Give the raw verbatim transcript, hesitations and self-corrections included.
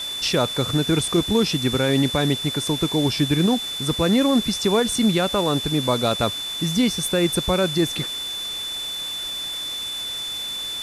В Чатках на Тверской площади в районе памятника Салтыкову-Щедрину запланирован фестиваль «Семья талантами богата». Здесь состоится парад детских